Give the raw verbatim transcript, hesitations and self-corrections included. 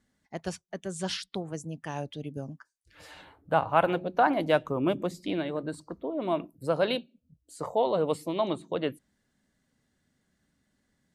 Это, это за що возникають у ребенка? Да, гарне питання, дякую. Ми постійно його дискутуємо. Взагалі, психологи в основному сходять